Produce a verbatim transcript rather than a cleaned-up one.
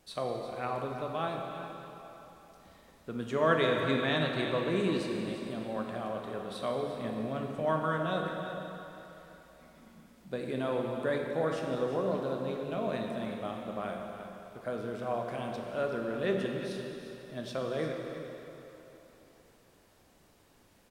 So out of the Bible. The majority of humanity believes in the immortality of the soul in one form or another. But you know, a great portion of the world doesn't even know anything about the Bible because there's all kinds of other religions, and so they